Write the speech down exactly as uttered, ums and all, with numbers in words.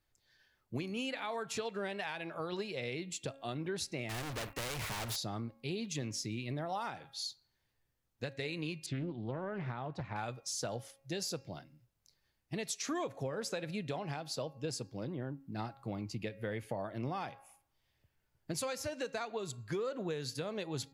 We need our children at an early age to understand that they have some agency in their lives, that they need to learn how to have self-discipline. And it's true, of course, that if you don't have self-discipline, you're not going to get very far in life. And so I said that that was good wisdom. It was